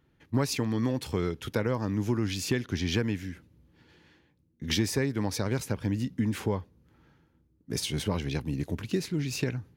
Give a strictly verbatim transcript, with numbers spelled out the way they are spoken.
Moi, si on me montre euh, tout à l'heure un nouveau logiciel que j'ai jamais vu, que j'essaye de m'en servir cet après-midi une fois, mais ce soir, je vais dire, mais il est compliqué ce logiciel.